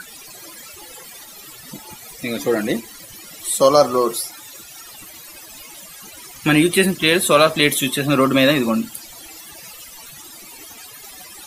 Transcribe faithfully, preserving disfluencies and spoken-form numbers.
ఇంకా చూడండి solar roads మనం యూజ్ చేసిన ప్లేట్స్ సోలార్ ప్లేట్స్ యూజ్ చేసిన రోడ్డు మీద ఇదిగోండి